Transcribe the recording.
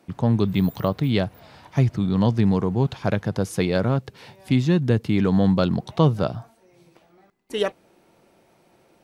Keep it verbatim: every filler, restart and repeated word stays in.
الكونغو الديمقراطية، حيث ينظم الروبوت حركة السيارات في جادة لومومبا المكتظة.